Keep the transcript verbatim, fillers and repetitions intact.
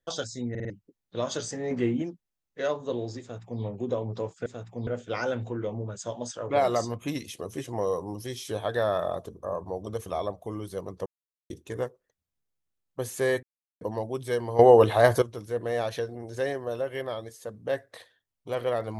عشر سنين، العشر سنين الجايين ايه افضل وظيفه هتكون موجوده او متوفره هتكون في العالم كله عموما سواء مصر او غير لا لا، مصر؟ مفيش مفيش مفيش حاجة هتبقى موجودة في العالم كله زي ما انت بتقول كده. بس يبقى موجود زي ما هو، والحياة هتفضل زي ما هي، عشان زي ما لا غنى عن السباك لا غنى عن